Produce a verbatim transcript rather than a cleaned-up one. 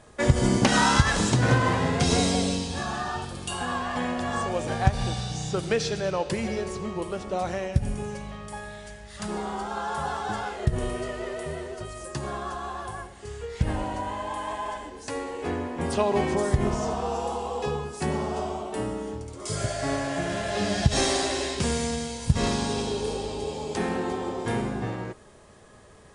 as an act of submission and obedience, we will lift our hands. Total praise.